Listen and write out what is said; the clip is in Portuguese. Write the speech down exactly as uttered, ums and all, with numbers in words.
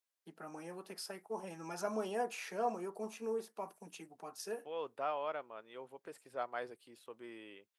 E para amanhã eu vou ter que sair correndo. Mas amanhã eu te chamo e eu continuo esse papo contigo, pode ser? Pô, da hora, mano. E eu vou pesquisar mais aqui sobre